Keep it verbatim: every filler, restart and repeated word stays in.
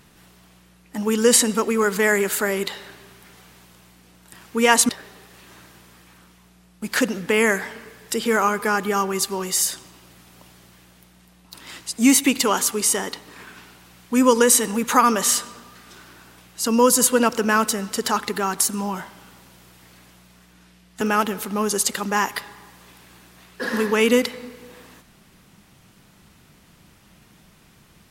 And we listened, but we were very afraid. We asked, we couldn't bear to hear our God Yahweh's voice. You speak to us, we said. We will listen, we promise. So Moses went up the mountain to talk to God some more. The mountain for Moses to come back. We waited.